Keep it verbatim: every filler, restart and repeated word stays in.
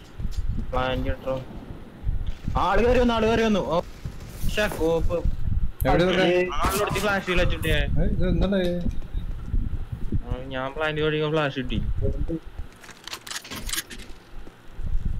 ആള് കയറി വന്നു ആള് കയറി വന്നു കോപ്പ് ഫ്ലാഷ് കളിച്ചിട്ടേ ഞാൻ പ്ലാന്റ് കഴിക്കാൻ ഫ്ലാഷ് കിട്ടി